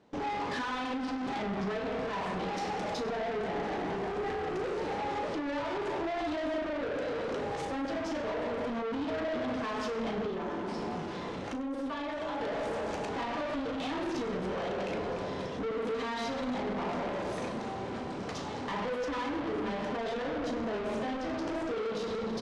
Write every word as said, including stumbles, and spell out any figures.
kind and great classmates to represent them. Throughout his four years of career, Spencer Tibble has been a leader in the classroom and beyond, who inspires others, faculty and students alike, with his passion and confidence. At this time, it is my pleasure to invite Spencer to the stage